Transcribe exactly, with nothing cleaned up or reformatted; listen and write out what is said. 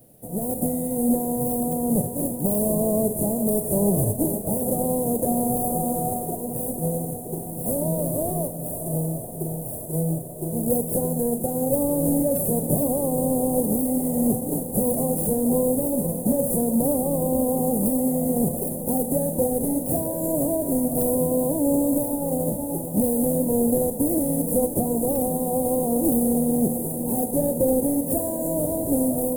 نبینم ماتم تو برادر، یه تن برای سپاهی تو آسمونم مثل ماهی، اگه بری تنها میمونم، نمیمونه بی تو پناهی، اگه بری